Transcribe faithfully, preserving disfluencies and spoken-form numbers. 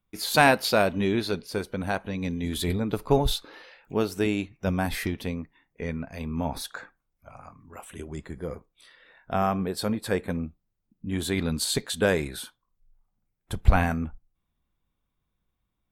sad, sad news that has been happening in New Zealand, of course, was the, the mass shooting in a mosque um, roughly a week ago. Um, it's only taken New Zealand six days to plan